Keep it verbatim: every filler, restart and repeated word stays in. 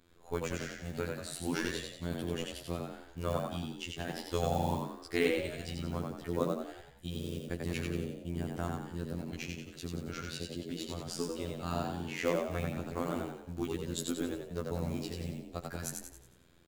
хочешь не только слушать мое творчество, но и читать, то скорее переходи на мой Patreon и поддерживай меня там. Я там очень активно пишу всякие письма, ссылки. А еще моим патронам будет доступен дополнительный подкаст.